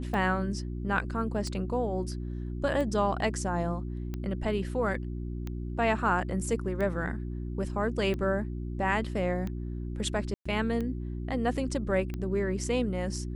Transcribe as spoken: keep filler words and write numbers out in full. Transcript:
founds, not conquesting golds, but a dull exile in a petty fort by a hot and sickly river, with hard labor, bad fare, prospective famine, and nothing to break the weary sameness